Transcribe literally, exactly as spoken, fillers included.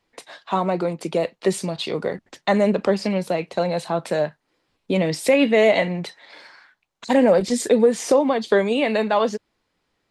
How am I going to get this much yogurt? And then the person was, like, telling us how to, you know, save it, and I don't know, it just it was so much for me, and then that was